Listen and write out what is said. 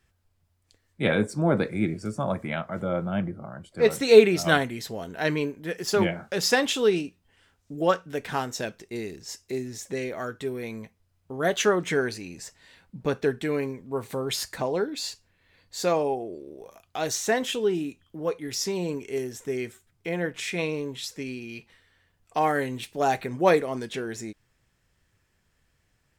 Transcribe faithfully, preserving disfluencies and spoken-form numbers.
Yeah, it's more the eighties. It's not like the or the nineties orange. It's it. the eighties, um, nineties one. I mean, so yeah. essentially what the concept is, is they are doing retro jerseys, but they're doing reverse colors. So essentially what you're seeing is they've interchanged the orange, black, and white on the jersey.